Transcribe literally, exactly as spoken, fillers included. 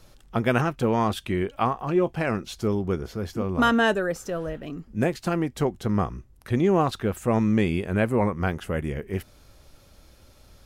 I'm going to have to ask you, are, are your parents still with us? Are they still alive? My mother is still living. Next time you talk to Mum, can you ask her from me and everyone at Manx Radio if